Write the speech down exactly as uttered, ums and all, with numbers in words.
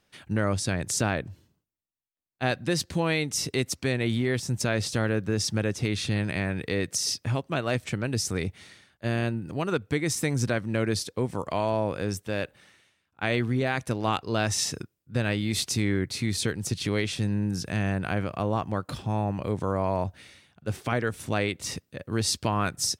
neuroscience side. At this point, it's been a year since I started this meditation, and it's helped my life tremendously. And one of the biggest things that I've noticed overall is that I react a lot less than I used to to certain situations, and I've a lot more calm overall. The fight or flight response